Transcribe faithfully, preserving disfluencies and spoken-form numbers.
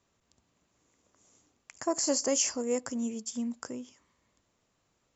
как создать человека невидимкой